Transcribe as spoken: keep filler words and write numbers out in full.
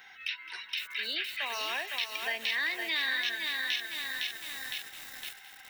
B for banana.